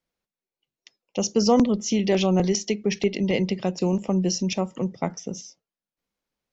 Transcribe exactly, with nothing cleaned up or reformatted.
Das besondere Ziel der Journalistik besteht in der Integration von Wissenschaft und Praxis.